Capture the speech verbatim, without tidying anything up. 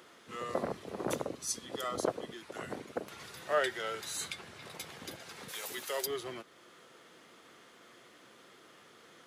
Uh, see you guys when we get there. Alright guys. Yeah, we thought we was on a